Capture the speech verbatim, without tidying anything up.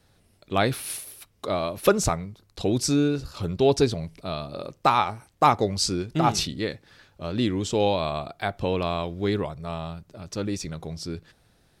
来呃分散投资很多这种呃大大公司、大企业，嗯、呃，例如说呃 Apple 啦、微软啦、呃这类型的公司。